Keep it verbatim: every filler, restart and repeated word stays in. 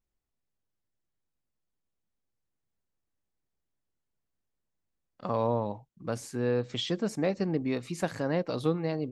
اه بس في الشتاء سمعت ان بيبقى في سخانات اظن يعني